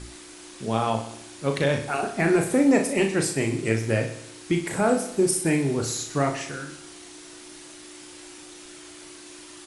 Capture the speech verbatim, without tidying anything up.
Wow. Okay. Uh, and the thing that's interesting is that because this thing was structured